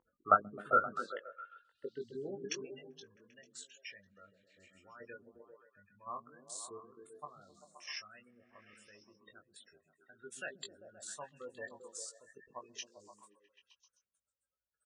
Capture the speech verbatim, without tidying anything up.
like the first, but the door between it and the next chamber was wider, and Margaret saw the firelight shining upon the faded tapestry and reflected in the sombre depths of the polished oak.